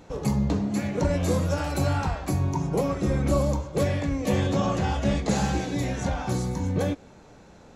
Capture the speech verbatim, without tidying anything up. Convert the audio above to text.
Recordarla oyendo vendedora de caricias.